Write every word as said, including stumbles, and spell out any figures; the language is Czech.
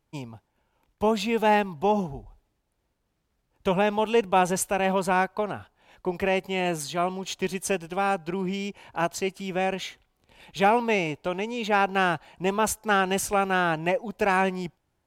po živém Bohu. Tohle je modlitba ze Starého zákona, konkrétně z Žalmu čtyřicet dva, druhý a třetí verš. Žalmy, to není žádná nemastná, neslaná, neutrální